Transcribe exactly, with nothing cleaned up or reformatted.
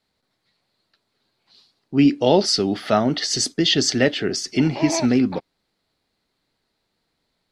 We also found suspicious letters in his mailbox.